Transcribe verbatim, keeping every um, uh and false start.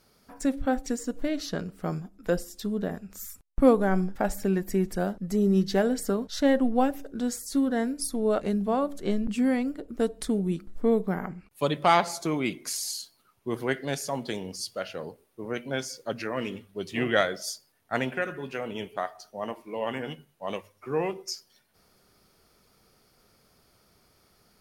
Active participation from the students. Program facilitator Dini Jeliso shared what the students were involved in during the two-week program. For the past two weeks, we've witnessed something special. We've witnessed a journey with you guys, an incredible journey, in fact, one of learning, one of growth.